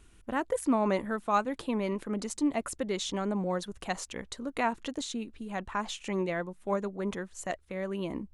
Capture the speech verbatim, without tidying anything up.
But at this moment her father came in from a distant expedition on the moors with Kester to look after the sheep he had pasturing there before the winter set fairly in.